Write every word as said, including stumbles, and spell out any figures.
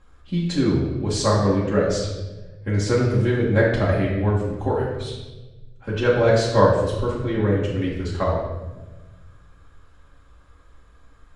He, too, was somberly dressed, and instead of the vivid necktie he had worn from the courthouse, a jet-black scarf was perfectly arranged beneath his collar.